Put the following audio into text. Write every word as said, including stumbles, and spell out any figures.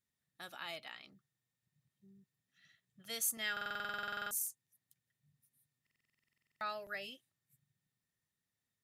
of iodine. This now is withdrawal rate